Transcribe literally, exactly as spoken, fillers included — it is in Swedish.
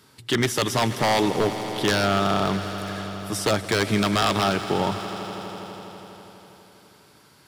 Mycket missade samtal och eh, försöker hinna med här på